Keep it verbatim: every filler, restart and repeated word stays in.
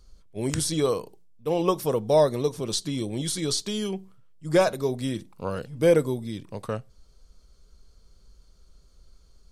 when you see a, don't look for the bargain, look for the steal. When you see a steal, you got to go get it. Right. You better go get it. Okay.